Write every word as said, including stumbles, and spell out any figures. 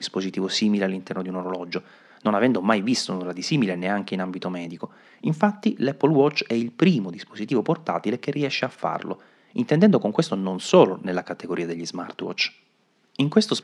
dispositivo simile all'interno di un orologio, non avendo mai visto nulla di simile neanche in ambito medico. Infatti l'Apple Watch è il primo dispositivo portatile che riesce a farlo, intendendo con questo non solo nella categoria degli smartwatch. In questo